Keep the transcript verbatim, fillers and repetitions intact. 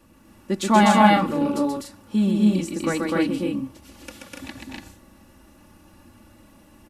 The triumphant Lord, he is the great, great King.